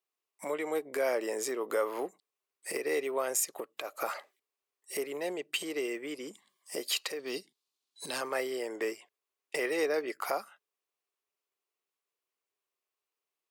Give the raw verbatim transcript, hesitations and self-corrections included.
mulimu eggaali enzirugavu era eri wansi ku ttaka. Erina emipiira ebiri, ekitebe n'amayembe era erabika